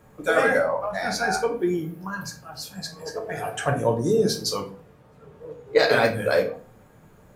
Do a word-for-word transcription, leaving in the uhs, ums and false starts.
There we go. I was going to say, it's got to be, man, it's got to be like twenty odd years since I've... Yeah, and I, I